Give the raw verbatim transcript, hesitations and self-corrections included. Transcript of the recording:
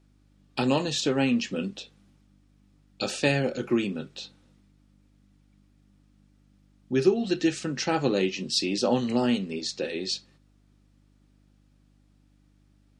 An honest arrangement, a fair agreement. With all the different travel agencies online these days,